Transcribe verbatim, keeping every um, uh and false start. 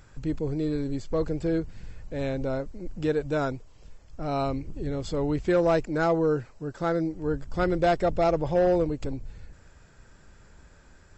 people who needed to be spoken to and uh, get it done. Um, you know, so we feel like now we're we're climbing we're climbing back up out of a hole, and we can